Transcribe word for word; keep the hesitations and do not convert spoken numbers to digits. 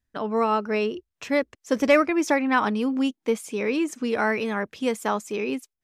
overall great trip. So today we're going to be starting out a new week this series. We are in our P S L series.